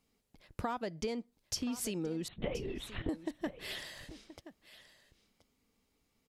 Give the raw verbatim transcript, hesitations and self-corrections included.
Providentissimus Deus.